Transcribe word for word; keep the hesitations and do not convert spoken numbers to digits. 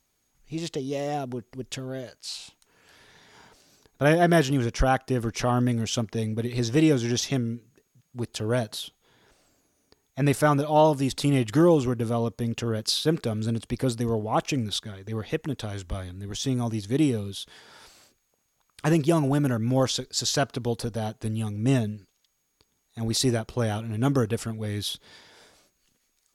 He's just a yab with, with Tourette's. But I, I imagine he was attractive or charming or something, but his videos are just him with Tourette's. And they found that all of these teenage girls were developing Tourette's symptoms, and it's because they were watching this guy. They were hypnotized by him. They were seeing all these videos. I think young women are more su- susceptible to that than young men, and we see that play out in a number of different ways.